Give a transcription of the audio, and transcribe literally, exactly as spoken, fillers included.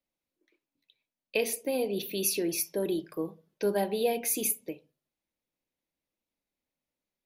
Este edificio histórico todavía existe.